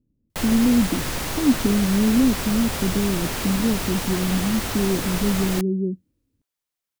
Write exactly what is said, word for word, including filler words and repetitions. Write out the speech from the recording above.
orílẹ̀-èdè. Fún àpẹẹrẹ, àwọn ilé-ẹ̀kọ́ alákọ̀ọ́bẹ̀rẹ̀ àti ilé-ẹ̀kọ́ girama ń ṣe àjọyọ̀ ayẹyẹ